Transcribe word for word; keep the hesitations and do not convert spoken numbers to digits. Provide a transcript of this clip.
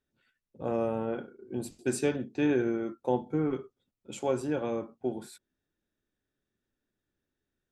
Euh, une spécialité euh, qu'on peut choisir euh, pour